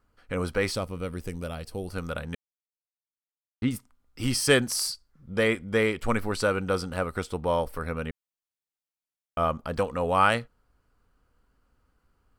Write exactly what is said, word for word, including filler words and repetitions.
And it was based off of everything that I told him that I knew. He, he since they, they twenty-four seven doesn't have a crystal ball for him anymore. Um, I don't know why.